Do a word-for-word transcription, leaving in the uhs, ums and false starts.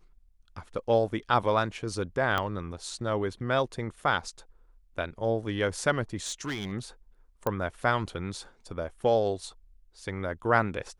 After all the avalanches are down and the snow is melting fast, then all the Yosemite streams, from their fountains to their falls, sing their grandest,